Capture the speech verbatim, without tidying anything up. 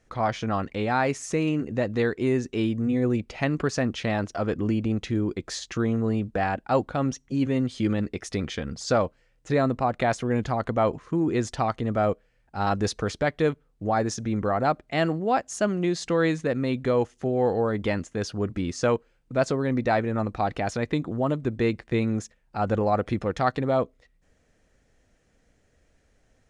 caution on A I, saying that there is a nearly ten percent chance of it leading to extremely bad outcomes, even human extinction. So today on the podcast, we're going to talk about who is talking about uh, this perspective, why this is being brought up, and what some news stories that may go for or against this would be. So that's what we're going to be diving in on the podcast. And I think one of the big things uh, that a lot of people are talking about